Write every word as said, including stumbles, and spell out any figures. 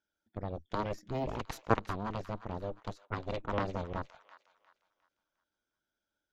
productores y exportadores de productos agrícolas de Europa.